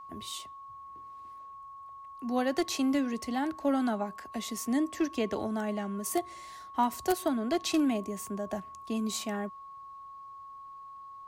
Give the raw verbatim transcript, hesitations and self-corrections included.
demiş. Bu arada Çin'de üretilen CoronaVac aşısının Türkiye'de onaylanması hafta sonunda Çin medyasında da geniş yer